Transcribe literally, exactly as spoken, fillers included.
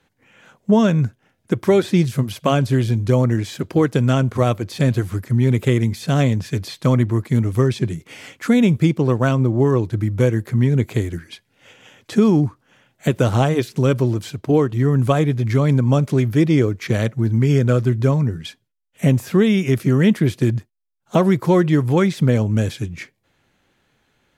One, the proceeds from sponsors and donors support the nonprofit Center for Communicating Science at Stony Brook University, training people around the world to be better communicators. Two, at the highest level of support, you're invited to join the monthly video chat with me and other donors. And three, if you're interested, I'll record your voicemail message.